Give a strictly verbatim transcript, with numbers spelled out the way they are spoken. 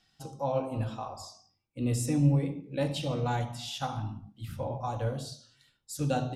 to all in the house. In the same way, let your light shine before others so that